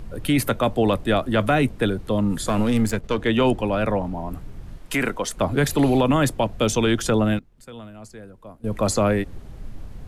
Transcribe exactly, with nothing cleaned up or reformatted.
kiistakapulat ja, ja väittelyt on saanut ihmiset oikein joukolla eroamaan kirkosta. yhdeksänkymmentäluvulla naispappeus oli yksi sellainen, sellainen asia, joka, joka sai